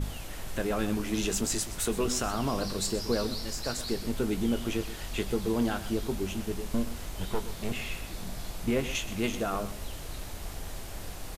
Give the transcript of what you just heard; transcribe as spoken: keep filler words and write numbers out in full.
Tady ale nemůžu říct, že jsem si způsobil sám, ale prostě jako já dneska zpětně to vidím, jako že, že to bylo nějaký jako boží video. Jako běž, běž, běž dál.